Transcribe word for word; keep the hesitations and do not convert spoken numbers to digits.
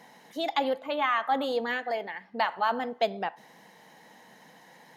ที่อยุธยาก็ดีมากเลยนะแบบว่ามันเป็นแบบ